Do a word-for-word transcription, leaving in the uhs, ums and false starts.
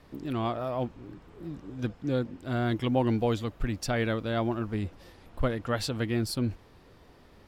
you know, I, I, the, the uh, Glamorgan boys look pretty tired out there. I wanted to be quite aggressive against them.